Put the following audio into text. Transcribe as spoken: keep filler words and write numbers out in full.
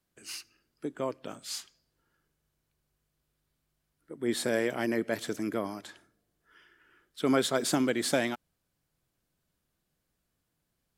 but God does. But we say, I know better than God. It's almost like somebody saying,